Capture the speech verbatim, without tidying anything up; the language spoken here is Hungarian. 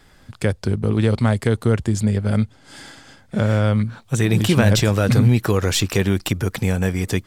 kettőből. Ugye ott Michael Curtiz néven um, azért én kíváncsian váltam, mikorra sikerült kibökni a nevét, hogy